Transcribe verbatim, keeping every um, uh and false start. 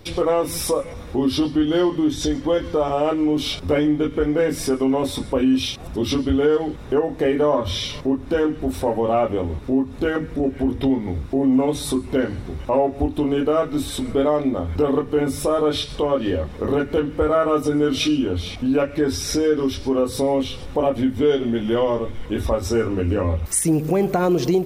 Esperança, o jubileu dos cinquenta anos da independência do nosso país. O jubileu é o Kairos, o tempo favorável, o tempo oportuno, o nosso tempo. A oportunidade soberana de repensar a história, retemperar as energias e aquecer os corações para viver melhor e fazer melhor. cinquenta anos de